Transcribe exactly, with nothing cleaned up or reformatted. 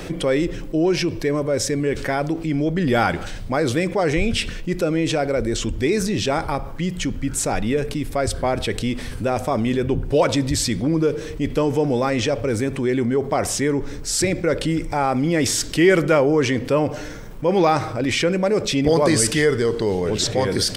Então aí, hoje o tema vai ser mercado imobiliário. Mas vem com a gente e também já agradeço desde já a Pítio Pizzaria, que faz parte aqui da família do Pod de Segunda. Então vamos lá e já apresento ele, o meu parceiro, sempre aqui à minha esquerda hoje, então. Vamos lá, Alexandre Mariottini. Ponta esquerda eu tô hoje. Ponta esquerda. Ponta